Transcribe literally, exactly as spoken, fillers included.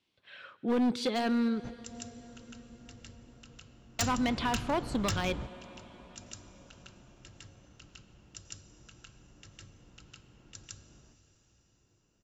Und ähm, einfach mental vorzubereiten.